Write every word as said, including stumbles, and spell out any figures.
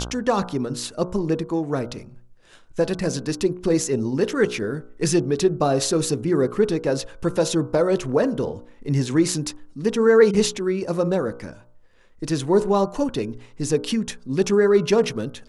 documents of political writing. That it has a distinct place in literature is admitted by so severe a critic as Professor Barrett Wendell in his recent Literary History of America. It is worthwhile quoting his acute literary judgment